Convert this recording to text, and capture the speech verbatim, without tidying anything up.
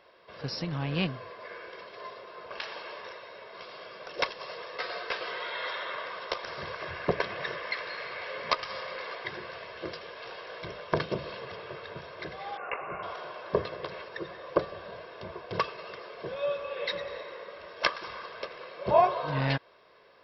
for Sing Hai Ying.